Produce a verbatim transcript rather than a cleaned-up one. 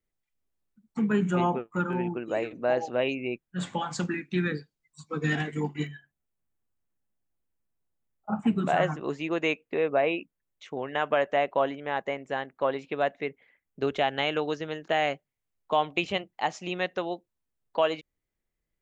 तो भाई जॉब बिल्कुल करो, बिल्कुल ये भाई, वो बस भाई देख। रिस्पॉन्सिबिलिटी वगैरह जो भी है, काफी कुछ है बस मतलब। उसी को देखते हुए भाई छोड़ना पड़ता है। कॉलेज में आता है इंसान, कॉलेज के बाद फिर दो चार नए लोगों से मिलता है। कंपटीशन असली में तो वो कॉलेज